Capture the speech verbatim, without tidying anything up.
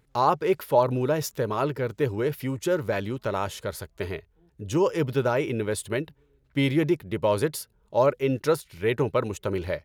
آپ ایک فارمولہ استعمال کرتے ہوئے فیوچر ویلیو تلاش کر سکتے ہیں جو ابتدائی انویسمنٹ، پیریوڈک ڈپازٹس اور انٹرسٹ ریٹوں پر مشتمل ہے۔